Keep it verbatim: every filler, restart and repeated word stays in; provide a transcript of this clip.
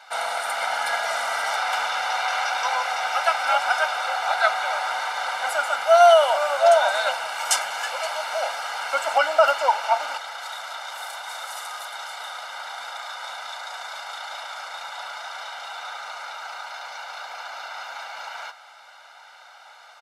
저쪽 걸린다 저쪽. 잡아줘.